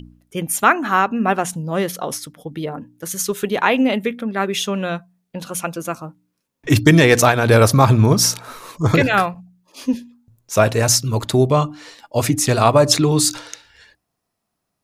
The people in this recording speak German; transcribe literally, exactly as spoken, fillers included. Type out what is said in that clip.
den Zwang haben, mal was Neues auszuprobieren. Das ist so für die eigene Entwicklung, glaube ich, schon eine interessante Sache. Ich bin ja jetzt einer, der das machen muss. Genau. Seit ersten Oktober offiziell arbeitslos.